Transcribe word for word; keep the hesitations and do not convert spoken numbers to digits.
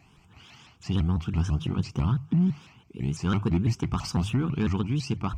C'est jamais un truc de la ceinture, et cetera. Et c'est vrai qu'au début c'était par censure, et aujourd'hui c'est par